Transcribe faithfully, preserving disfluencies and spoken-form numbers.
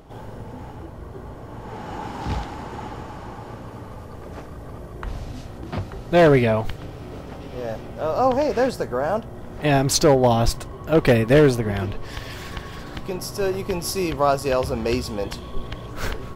There we go. Yeah. Oh, oh, hey, there's the ground. Yeah, I'm still lost. Okay, there's the ground. You can still you can see Raziel's amazement.